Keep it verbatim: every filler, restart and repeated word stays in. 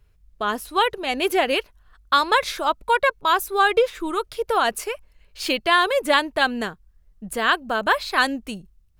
Password ম্যানেজারের আমার সবকটা পাসওয়ার্ডই সুরক্ষিত আছে সেটা আমি জানতাম না। যাক বাবা শান্তি!